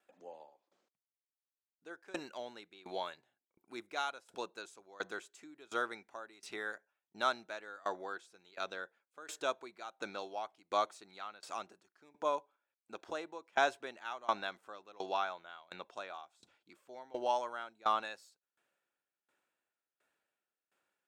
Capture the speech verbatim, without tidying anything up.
wall. There couldn't only be one. We've got to split this award. There's two deserving parties here. None better or worse than the other. First up, we got the Milwaukee Bucks and Giannis Antetokounmpo. The playbook has been out on them for a little while now in the playoffs. You form a wall around Giannis.